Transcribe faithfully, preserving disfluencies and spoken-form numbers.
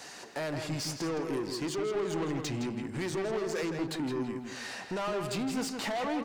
And he still is. He's always willing to heal you. He's always able to heal you. Now, if Jesus carried